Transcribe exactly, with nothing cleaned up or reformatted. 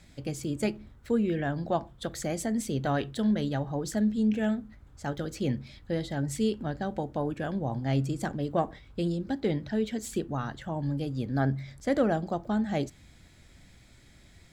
嘅事蹟，呼籲兩國續寫新時代中美友好新篇章。稍早前，佢嘅上司外交部部長王毅指責美國仍然不斷推出涉華錯誤嘅言論，使到兩國關係